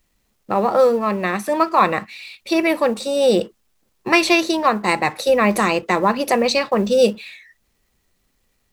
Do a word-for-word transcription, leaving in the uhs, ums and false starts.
เราว่า เออ งอนนะ ซึ่งเมื่อก่อนน่ะพี่เป็นคนที่ไม่ใช่ขี้งอน แต่แบบขี้น้อยใจ แต่ว่าพี่จะไม่ใช่คนที่